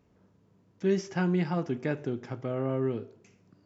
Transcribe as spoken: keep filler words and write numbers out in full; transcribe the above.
please tell me how to get to Canberra Road